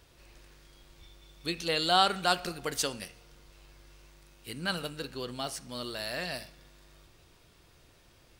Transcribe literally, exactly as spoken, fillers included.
வீட்டில் எல்லாரும் டாக்டருக்கு படித்தவங்க. என்ன நடந்திருக்கு, ஒரு மாதத்துக்கு முதல்ல